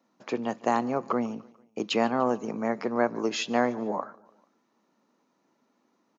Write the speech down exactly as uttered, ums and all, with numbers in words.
Doctor Nathanael Greene, a general of the American Revolutionary War.